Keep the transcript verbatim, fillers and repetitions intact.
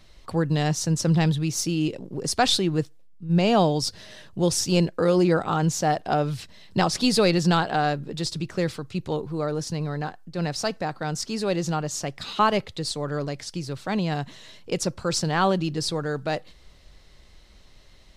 awkwardness. And sometimes we see, especially with males, we'll see an earlier onset of, now schizoid is not a, just to be clear for people who are listening or not don't have psych background, schizoid is not a psychotic disorder like schizophrenia. It's a personality disorder, but